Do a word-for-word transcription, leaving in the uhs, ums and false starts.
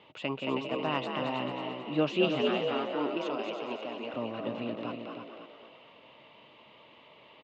Schenkengistä päästyään jo siihen aikaan, kun isoäitini kävi rouva de Villepappaa.